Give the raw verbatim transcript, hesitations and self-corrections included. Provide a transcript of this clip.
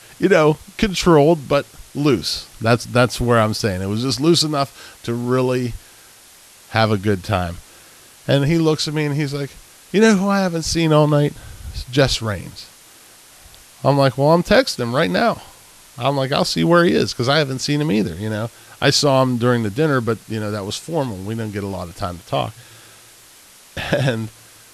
you know, controlled, but loose. That's, that's where I'm saying. It was just loose enough to really have a good time. And he looks at me and he's like, you know who I haven't seen all night? It's Jess Raines. I'm like, well, I'm texting him right now. I'm like, I'll see where he is, because I haven't seen him either, you know. I saw him during the dinner, but, you know, that was formal. We didn't get a lot of time to talk. And